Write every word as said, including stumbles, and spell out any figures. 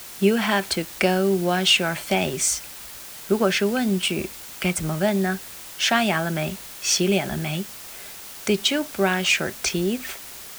You have to go wash your face. 如果是问句，该怎么问呢？刷牙了没？洗脸了没？ Did you brush your teeth?